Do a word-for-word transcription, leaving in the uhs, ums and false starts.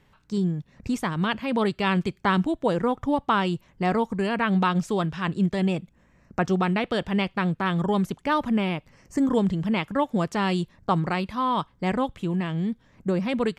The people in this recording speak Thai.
กิ่งที่สามารถให้บริการติดตามผู้ป่วยโรคทั่วไปและโรคเรื้อรังบางส่วนผ่านอินเทอร์เน็ตปัจจุบันได้เปิดแผนกต่างๆรวมสิบเก้าแผนกซึ่งรวมถึงแผนกโรคหัวใจต่อมไร้ท่อและโรคผิวหนังโดยให้บริ